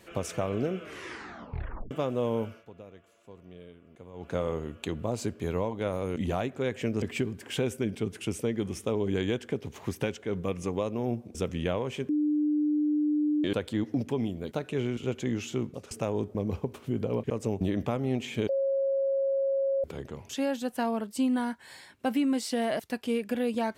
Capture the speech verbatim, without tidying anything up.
paschalnym. No, podarek w formie kawałka kiełbasy, pieroga, jajko, jak się, do, jak się od chrzestnej czy od chrzestnego dostało jajeczka, to w chusteczkę bardzo ładną zawijało się. Taki upominek. Takie rzeczy już stało, mama opowiadała. Rodzą, nie wiem, pamięć tego. Przyjeżdża cała rodzina, bawimy się w takie gry jak